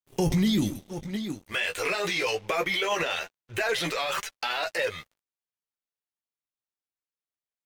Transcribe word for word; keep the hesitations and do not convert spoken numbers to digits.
Opnieuw, opnieuw met Radio Babylona duizend acht A M.